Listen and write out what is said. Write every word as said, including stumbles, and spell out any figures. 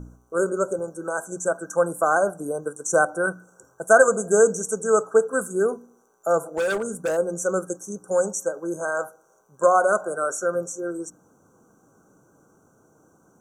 We're going to be looking into Matthew chapter twenty-five, the end of the chapter. I thought it would be good just to do a quick review of where we've been and some of the key points that we have brought up in our sermon series.